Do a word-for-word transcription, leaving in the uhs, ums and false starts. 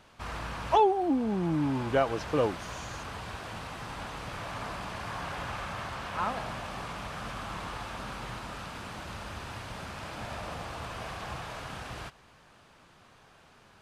Oh, that was close. Oh.